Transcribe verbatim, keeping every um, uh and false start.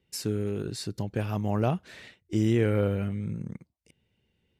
ce, ce tempérament-là. Et, euh,